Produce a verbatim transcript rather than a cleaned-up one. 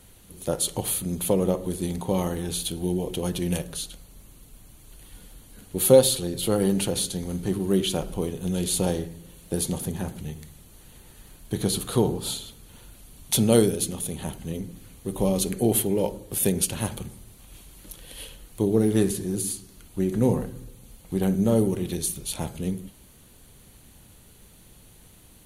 That's often followed up with the inquiry as to, well, what do I do next? Well, firstly, it's very interesting when people reach that point and they say there's nothing happening. Because, of course, to know there's nothing happening requires an awful lot of things to happen. But what it is, is we ignore it. We don't know what it is that's happening.